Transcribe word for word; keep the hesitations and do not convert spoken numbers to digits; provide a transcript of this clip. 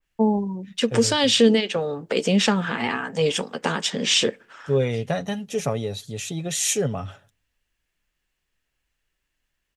哦，就不算是那种北京、上海啊那种的大城市。对，但但至少也也是一个市嘛。